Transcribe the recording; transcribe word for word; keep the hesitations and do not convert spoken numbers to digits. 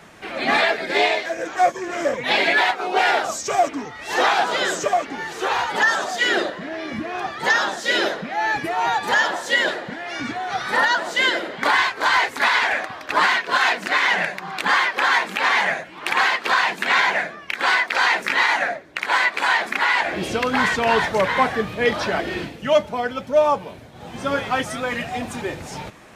It never did. And it never will. And it never will. Struggle. Struggle. Struggle. Don't shoot. Don't shoot. Don't shoot. Don't shoot. Black lives matter. Black lives matter. Black lives matter. Black lives matter. Black lives matter. Black lives matter. You're selling your souls for a fucking paycheck. You're part of the problem. These aren't isolated incidents.